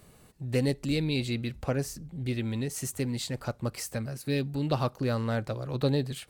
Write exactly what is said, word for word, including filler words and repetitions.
denetleyemeyeceği bir para birimini sistemin içine katmak istemez ve bunda haklı yanlar da var. O da nedir?